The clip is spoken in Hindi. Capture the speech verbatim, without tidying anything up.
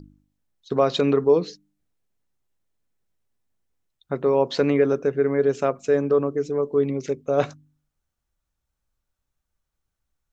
सुभाष चंद्र बोस। हटो, ऑप्शन ही गलत है फिर मेरे हिसाब से, इन दोनों के सिवा कोई नहीं हो सकता।